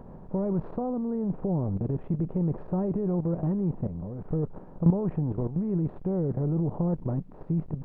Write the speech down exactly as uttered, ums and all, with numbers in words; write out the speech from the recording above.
For I was solemnly informed that if she became excited over anything, or if her emotions were really stirred, her little heart might cease to